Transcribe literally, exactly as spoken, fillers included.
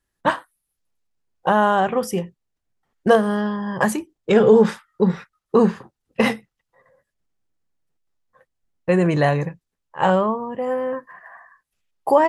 Ah, ah, Rusia. No, ¿así? Uf, uf, uf. Es de milagro. Ahora,